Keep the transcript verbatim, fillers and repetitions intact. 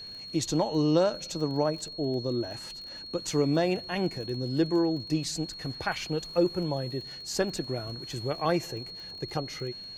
is to not lurch to the right or the left, but to remain anchored in the liberal, decent, compassionate, open-minded centre ground, which is where I think the country